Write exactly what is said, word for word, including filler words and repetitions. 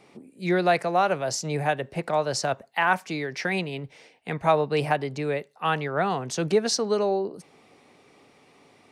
you're like a lot of us and you had to pick all this up after your training and probably had to do it on your own. So give us a little